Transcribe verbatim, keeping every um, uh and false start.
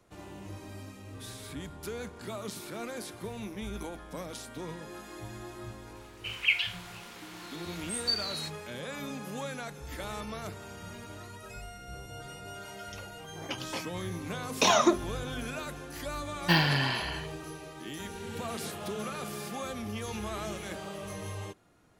Si te casares conmigo, pastor, durmieras en buena cama. Soy nacido en la cabaña y pastora fue mi madre.